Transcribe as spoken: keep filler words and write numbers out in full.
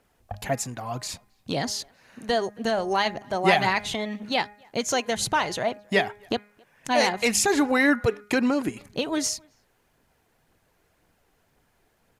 Cats and dogs. Yes. The the live the live yeah. action. Yeah. It's like they're spies, right? Yeah. Yep. I it, have. It's such a weird but good movie. It was